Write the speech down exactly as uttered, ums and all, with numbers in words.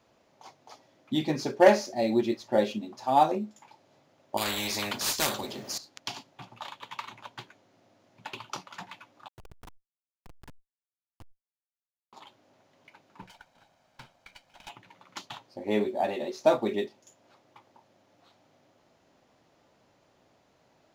You can suppress a widget's creation entirely by using stop widgets. So here we've added a stub widget.